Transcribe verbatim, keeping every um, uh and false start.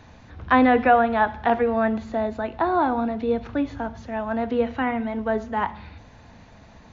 I know growing up, everyone says like, oh, I want to be a police officer, I want to be a fireman, was that